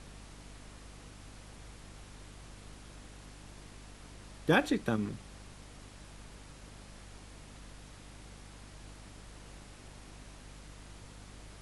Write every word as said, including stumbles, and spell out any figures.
Gerçekten mi?